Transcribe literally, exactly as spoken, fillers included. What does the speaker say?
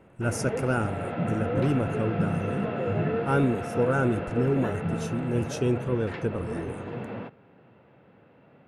La sacrale e la prima caudale hanno forami pneumatici nel centro vertebrale.